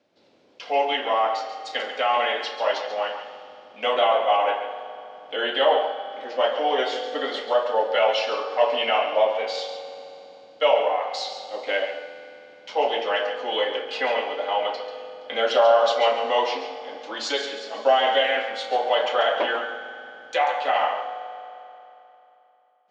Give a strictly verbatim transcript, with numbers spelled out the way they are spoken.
Totally rocks. It's going to dominate its price point. No doubt about it. There you go. Here's my coolest. Look at this retro Bell shirt. How can you not love this? Bell rocks. Okay. Totally drank the Kool-Aid. They're killing with the helmet. And there's our R S one promotion and three sixties. I'm Brian Van from Sport Bike Track Gear dot com.